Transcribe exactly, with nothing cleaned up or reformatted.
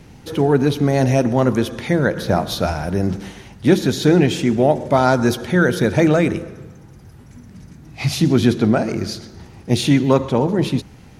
store, this man had one of his parrots outside, and just as soon as she walked by, this parrot said, "Hey, lady." And she was just amazed. And she looked over and she said,